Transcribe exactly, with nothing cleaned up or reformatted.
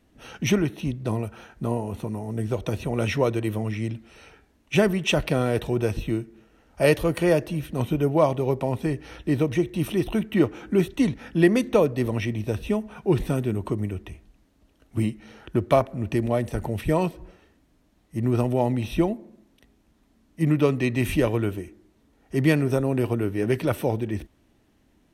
Je le cite dans, le, dans son exhortation « La joie de l'Évangile ». J'invite chacun à être audacieux, à être créatif dans ce devoir de repenser les objectifs, les structures, le style, les méthodes d'évangélisation au sein de nos communautés. Oui, le pape nous témoigne sa confiance, il nous envoie en mission, il nous donne des défis à relever. Eh bien, nous allons les relever avec la force de l'Esprit.